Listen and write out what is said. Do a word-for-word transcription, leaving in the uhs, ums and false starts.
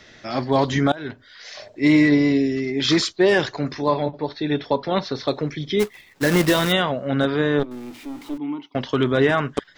avoir du mal. Et j'espère qu'on pourra remporter les trois points. Ça sera compliqué. L'année dernière, on avait fait un très bon match contre le Bayern.